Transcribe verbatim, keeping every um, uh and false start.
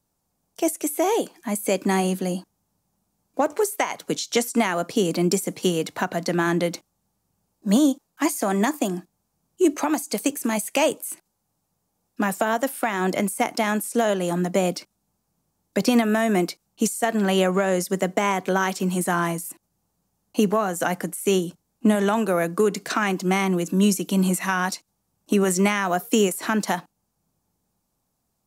"Qu'est-ce que c'est?" I said naively. "What was that which just now appeared and disappeared?" Papa demanded. "Me? I saw nothing. You promised to fix my skates." My father frowned and sat down slowly on the bed. But in a moment, he suddenly arose with a bad light in his eyes. He was, I could see, no longer a good, kind man with music in his heart. He was now a fierce hunter.